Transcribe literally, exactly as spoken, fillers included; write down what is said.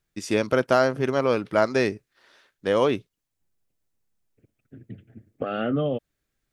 Y siempre estaba en firme lo del plan de, de hoy. Mano,